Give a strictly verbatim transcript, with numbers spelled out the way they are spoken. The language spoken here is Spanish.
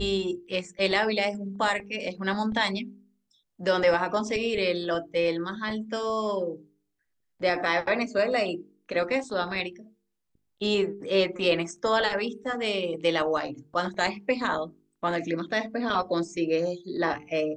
y es, el Ávila es un parque, es una montaña donde vas a conseguir el hotel más alto de acá de Venezuela y creo que de Sudamérica. Y eh, tienes toda la vista de, de La Guaira. Cuando está despejado, cuando el clima está despejado, consigues la, eh,